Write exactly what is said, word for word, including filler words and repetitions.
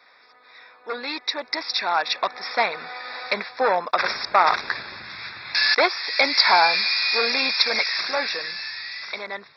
will lead to a discharge of the same in form of a spark. This, in turn, will lead to an explosion in an